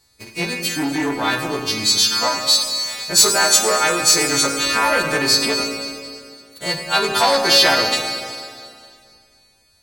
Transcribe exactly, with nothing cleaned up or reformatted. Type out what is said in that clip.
in it through the arrival of Jesus Christ. And so that's where I would say there's a pattern that is given. And I would call it the shadow kingdom.